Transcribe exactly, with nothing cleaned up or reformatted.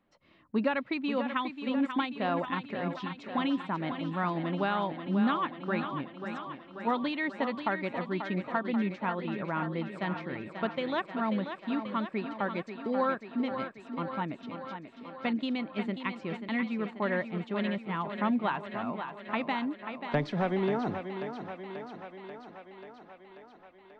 We got a preview got of a how preview things how might go after a G twenty summit in Rome, and well, not great news. World leaders set a target of reaching carbon neutrality around mid-century, but they left Rome with few concrete targets or commitments on climate change. Ben Geman is an Axios energy reporter and joining us now from Glasgow. Hi, Ben. Thanks for having me on.